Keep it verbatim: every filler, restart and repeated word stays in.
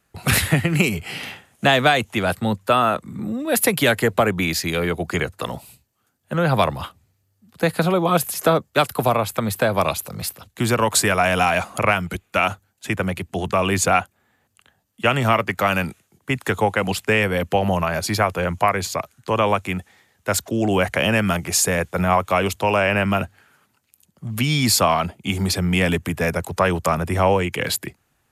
Niin, näin väittivät, mutta mun mielestä senkin jälkeen pari biisiä on joku kirjoittanut. En ole ihan varma. Mutta ehkä se oli vaan sitä jatkovarastamista ja varastamista. Kyllä se rock siellä elää ja rämpyttää. Siitä mekin puhutaan lisää. Jani Hartikainen, pitkä kokemus T V-pomona ja sisältöjen parissa. Todellakin tässä kuuluu ehkä enemmänkin se, että ne alkaa just olemaan enemmän viisaan ihmisen mielipiteitä, kun tajutaan, että ihan oikeasti